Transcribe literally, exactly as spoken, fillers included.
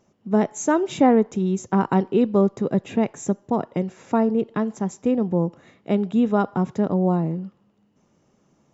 but some charities are unable to attract support and find it unsustainable and give up after a while